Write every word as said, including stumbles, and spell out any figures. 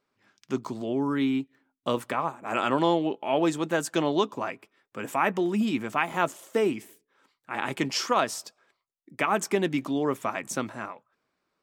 the glory of God. I don't know always what that's going to look like, but if I believe, if I have faith, I, I can trust God's going to be glorified somehow.